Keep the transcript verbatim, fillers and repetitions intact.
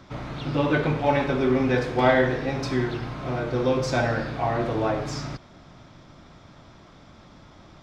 The other component of the room that's wired into uh, the load center are the lights.